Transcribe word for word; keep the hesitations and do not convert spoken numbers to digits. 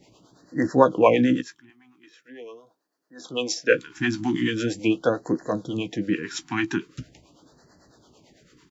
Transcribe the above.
If what Wiley is claiming is real, this means that Facebook users' data could continue to be exploited.